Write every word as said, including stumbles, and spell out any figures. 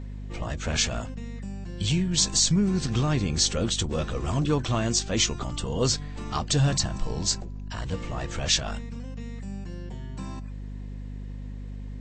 Apply pressure. Use smooth gliding strokes to work around your client's facial contours, up to her temples, and apply pressure.